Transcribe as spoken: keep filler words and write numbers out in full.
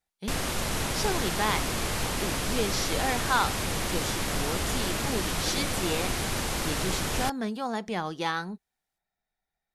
哎，上礼拜五月十二号就是国际护理师节，也就是专门用来表扬